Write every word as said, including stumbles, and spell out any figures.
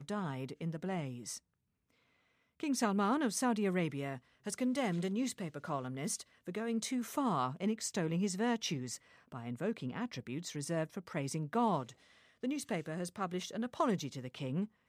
died in the blaze. King Salman of Saudi Arabia has condemned a newspaper columnist for going too far in extolling his virtues by invoking attributes reserved for praising God. The newspaper has published an apology to the king,